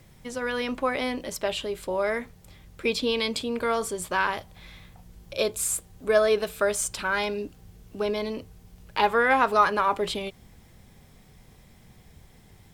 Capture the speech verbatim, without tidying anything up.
These are really important, especially for preteen and teen girls, is that it's really the first time women ever have gotten the opportunity